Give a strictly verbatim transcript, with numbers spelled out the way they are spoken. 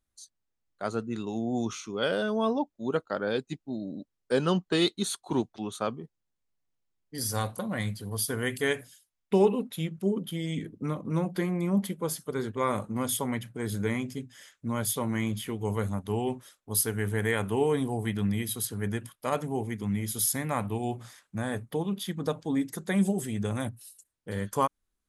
casa de luxo, é uma loucura, cara. É tipo, é não ter escrúpulo, sabe? Exatamente. Você vê que é todo tipo de. Não, não tem nenhum tipo assim, por exemplo, ah, não é somente o presidente, não é somente o governador, você vê vereador envolvido nisso, você vê deputado envolvido nisso, senador, né? Todo tipo da política está envolvida, né? É, claro.